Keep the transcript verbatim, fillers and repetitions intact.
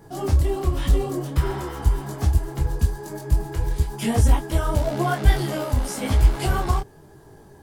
Cause I don't wanna lose it. Come on.